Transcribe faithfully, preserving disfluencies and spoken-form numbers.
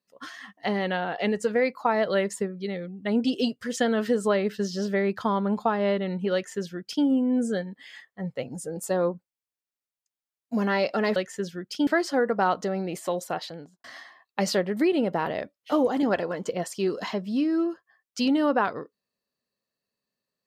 And uh, and it's a very quiet life. So, you know, ninety-eight percent of his life is just very calm and quiet, and he likes his routines and and things. And so when I when I likes his routine, first heard about doing these soul sessions, I started reading about it. Oh, I know what I wanted to ask you. Have you, do you know about